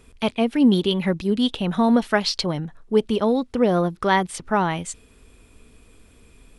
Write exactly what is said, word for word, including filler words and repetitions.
At every meeting her beauty came home afresh to him, with the old thrill of glad surprise.